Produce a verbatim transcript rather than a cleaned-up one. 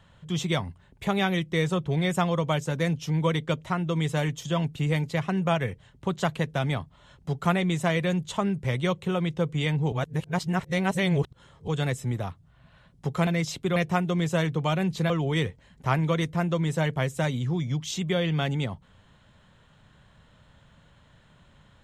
두 시경 평양 일대에서 동해상으로 발사된 중거리급 탄도미사일 추정 비행체 한 발을 포착했다며 북한의 미사일은 천백여 킬로미터 비행 후 오전했습니다. 북한의 십일원의 탄도미사일 도발은 지난 오일 단거리 탄도미사일 발사 이후 육십여일 만이며